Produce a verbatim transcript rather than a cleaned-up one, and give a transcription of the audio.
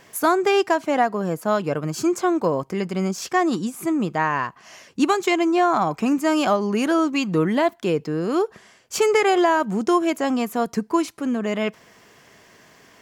썬데이 카페라고 해서 여러분의 신청곡 들려드리는 시간이 있습니다. 이번 주에는요, 굉장히 a little bit 놀랍게도 신데렐라 무도회장에서 듣고 싶은 노래를